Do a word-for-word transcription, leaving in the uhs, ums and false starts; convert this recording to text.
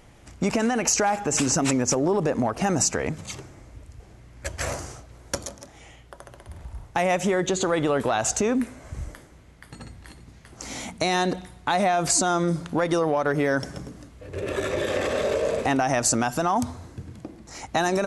You can then extract this into something that's a little bit more chemistry. I have here just a regular glass tube, and I have some regular water here, and I have some methanol, and I'm going to